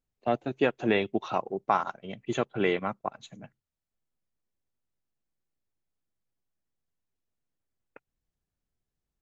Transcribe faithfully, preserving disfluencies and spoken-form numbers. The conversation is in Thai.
ถ้าถ้าเทียบทะเลภูเขาป่าอะไรเงี้ยพี่ชอบทะเลมากกว่าใช่ไหม